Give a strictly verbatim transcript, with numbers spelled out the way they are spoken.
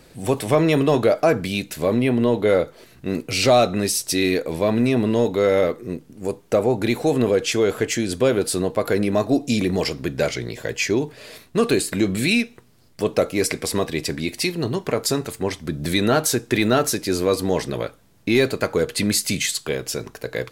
Вот во мне много обид, во мне много жадности, во мне много вот того греховного, от чего я хочу избавиться, но пока не могу, или, может быть, даже не хочу. Ну, то есть, любви, вот так, если посмотреть объективно, ну, процентов, может быть, двенадцать-тринадцать из возможного. И это такая оптимистическая оценка, такая